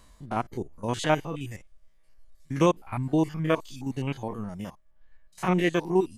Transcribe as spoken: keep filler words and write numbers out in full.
나토, 러시아 협의회, 유럽 안보협력기구 등을 거론하며 상대적으로